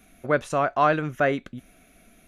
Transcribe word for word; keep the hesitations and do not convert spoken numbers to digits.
Website Island Vape.